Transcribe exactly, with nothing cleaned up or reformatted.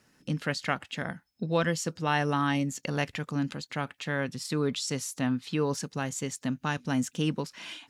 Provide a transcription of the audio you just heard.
infrastructure, water supply lines, electrical infrastructure, the sewage system, fuel supply system, pipelines, cables.